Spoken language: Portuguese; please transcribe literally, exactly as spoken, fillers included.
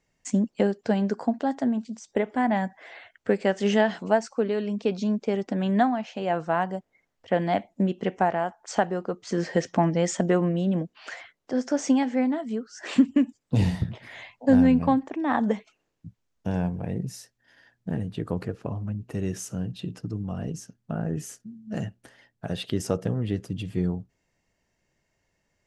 Sim, eu tô indo completamente despreparada, porque eu já vasculhei o LinkedIn inteiro também, não achei a vaga pra, né, me preparar, saber o que eu preciso responder, saber o mínimo. Então eu tô assim a ver navios. Eu não Ah, mas, encontro nada. ah, mas é, de qualquer forma interessante e tudo mais, mas é, acho que só tem um jeito de ver o